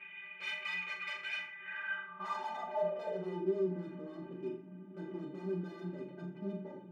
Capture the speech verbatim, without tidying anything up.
All aspects of the philosophy, such as demographic of people,